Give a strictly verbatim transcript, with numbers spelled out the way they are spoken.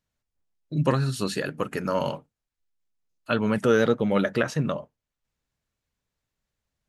Un proceso social, porque no, al momento de dar como la clase, no.